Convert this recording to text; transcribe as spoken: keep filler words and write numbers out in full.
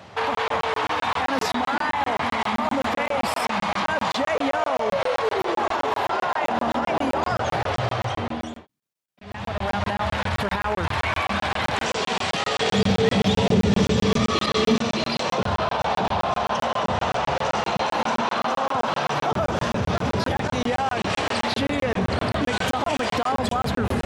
And a smile on the face of J O. Five behind the arc. And that one around out for Howard. Jackie Young, she and McDonald. McDonald lost her